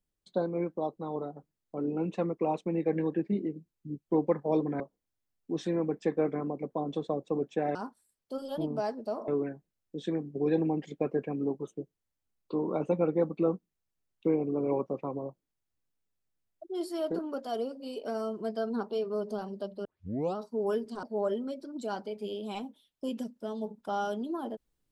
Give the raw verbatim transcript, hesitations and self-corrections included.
Time में भी प्रार्थना हो रहा है और लंच हमें क्लास में नहीं करनी होती थी, एक प्रॉपर हॉल बनाया, उसी में बच्चे कर रहे हैं, मतलब पाँच सौ सात सौ बच्चे आए हाँ तो यार एक बात बताओ हुए हैं, उसी में भोजन मंत्र करते थे हम लोग उसमें। तो ऐसा करके मतलब पेड़ लगा होता था हमारा। जैसे फिर तुम बता रहे हो कि अ, मतलब वहाँ पे वो था, मतलब तो हॉल था, हॉल में तुम जाते थे हैं, कोई धक्का मुक्का नहीं मारा?